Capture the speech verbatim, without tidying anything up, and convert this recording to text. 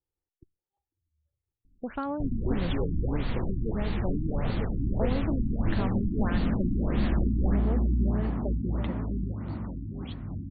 The following information is only the common facts and